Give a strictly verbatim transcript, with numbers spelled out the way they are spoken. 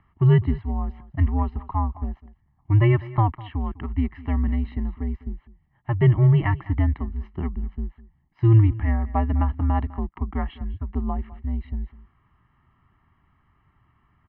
religious wars, and wars of conquest, when they have stopped short of the extermination of races, have been only accidental disturbances, soon repaired by the mathematical progression of the life of nations.